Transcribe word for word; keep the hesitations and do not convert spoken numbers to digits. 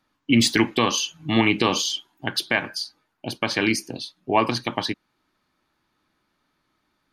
Instructors, monitors, experts, especialistes o altres capacitats.